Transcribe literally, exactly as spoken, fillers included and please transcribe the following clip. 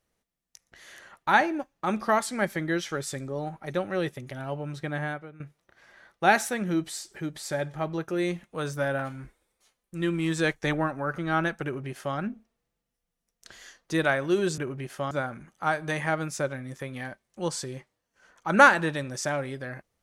I'm I'm crossing my fingers for a single. I don't really think an album's gonna happen. Last thing Hoops Hoops said publicly was that um, new music, they weren't working on it, but it would be fun. Did I lose? It would be fun. Them. I they haven't said anything yet. We'll see. I'm not editing this out either.